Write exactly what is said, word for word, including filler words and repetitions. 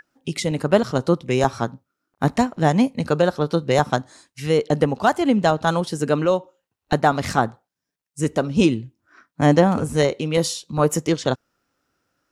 היא כשנקבל החלטות ביחד. אתה ואני נקבל החלטות ביחד. והדמוקרטיה לימדה אותנו שזה גם לא אדם אחד. זה תמהיל. זה אם יש מועצת עיר של